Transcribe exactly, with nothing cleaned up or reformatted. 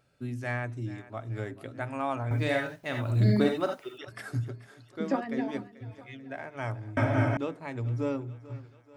Chui ra thì mọi người, kiểu, đang lo lắng cho em ấy, thế là mọi người Ừm. quên mất cái việc quên mất Chuẩn, cái việc chuẩn. em đã làm đốt hai đống rơm.